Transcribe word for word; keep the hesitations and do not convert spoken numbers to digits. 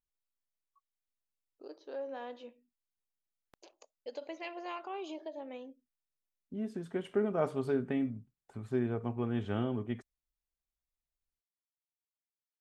Putz, verdade. Eu tô pensando em fazer uma canjica também. Isso, isso que eu ia te perguntar, se você tem, se vocês já estão planejando, o que que